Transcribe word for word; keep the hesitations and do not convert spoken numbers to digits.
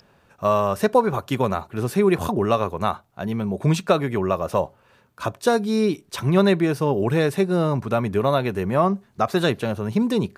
어, 세법이 바뀌거나 그래서 세율이 확 올라가거나 아니면 뭐 공시 가격이 올라가서 갑자기 작년에 비해서 올해 세금 부담이 늘어나게 되면 납세자 입장에서는 힘드니까